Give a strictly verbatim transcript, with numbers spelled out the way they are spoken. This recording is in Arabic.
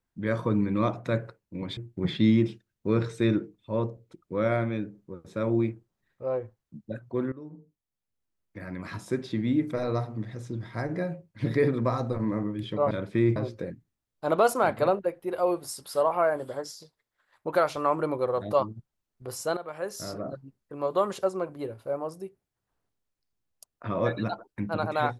بياخد من وقتك وش- وشيل واغسل حط واعمل وسوي ايوه. ده كله. يعني ما حسيتش بيه فعلا، الواحد ما بيحسش بحاجة غير بعد ما بيشوف مش صح. عارف ايه حاجة تاني. انا بسمع الكلام ده كتير قوي، بس بصراحة يعني بحس، ممكن عشان عمري ما جربتها، يعني بس انا بحس لا لا، ان الموضوع مش ازمة كبيرة، فاهم قصدي؟ يعني هقول لا، انت انا انا بتحس.